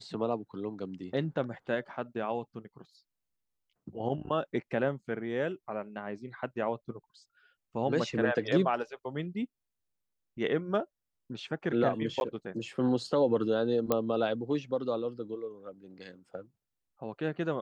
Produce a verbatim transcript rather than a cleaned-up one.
نص ملعب وكلهم جامدين. انت محتاج حد يعوض توني كروس، وهم الكلام في الريال على ان عايزين حد يعوض توني كروس، فهم ماشي، ما الكلام انت يا تجيب. اما على زوبيميندي يا اما مش فاكر لا كان مين مش برضه تاني. مش في المستوى برضه يعني، ما, ما لعبهوش برضه على الارض جولر ولا بلينجهام، فاهم؟ هو كده كده